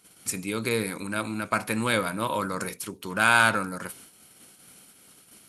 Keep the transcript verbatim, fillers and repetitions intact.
en el sentido que una, una parte nueva, ¿no? O lo reestructuraron, lo